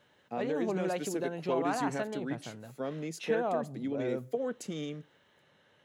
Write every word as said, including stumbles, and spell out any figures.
Um, there is no specific quotas you have to reach from these characters, but you will need a four-team